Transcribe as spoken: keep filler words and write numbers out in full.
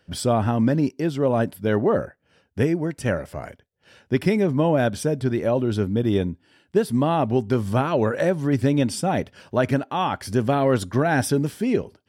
saw how many Israelites there were, they were terrified. The king of Moab said to the elders of Midian, "This mob will devour everything in sight, like an ox devours grass in the field."